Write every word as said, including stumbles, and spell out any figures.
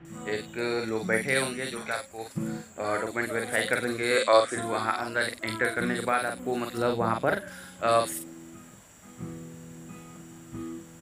एक लोग बैठे होंगे जो कि आपको डॉक्यूमेंट वेरीफाई कर देंगे और फिर वहाँ अंदर एंटर करने के बाद आपको मतलब वहाँ पर